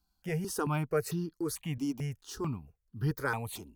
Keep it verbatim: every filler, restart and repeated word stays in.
केही समयपछि उसकी दिदी छुनू भित्र आउँछिन्।